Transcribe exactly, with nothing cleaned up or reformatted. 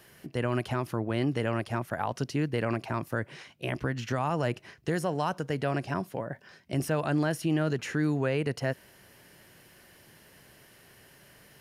They don't account for wind. They don't account for altitude. They don't account for amperage draw. Like there's a lot that they don't account for. And so unless you know the true way to test